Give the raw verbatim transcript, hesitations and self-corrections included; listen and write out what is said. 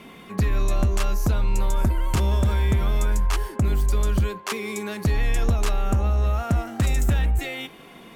делала со мной. Ой-ой, ну что же ты наделала?